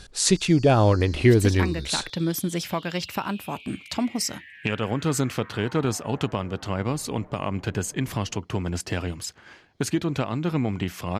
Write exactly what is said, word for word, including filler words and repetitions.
Sit you down and hear the news. Angeklagte müssen sich vor Gericht verantworten. Tom Husse. Ja, darunter sind Vertreter des Autobahnbetreibers und Beamte des Infrastrukturministeriums. Es geht unter anderem um die Frage,